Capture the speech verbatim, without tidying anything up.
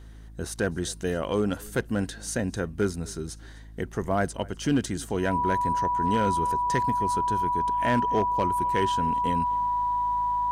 established their own Fitment Centre businesses. It provides opportunities for young black entrepreneurs with a technical certificate and or qualification in